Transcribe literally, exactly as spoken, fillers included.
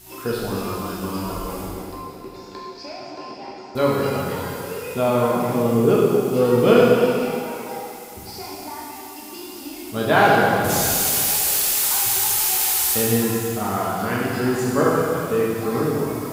Chris wanted to remind me. It's over. So, a little, little bit. My dad in his uh, ninety-three Suburban, big room.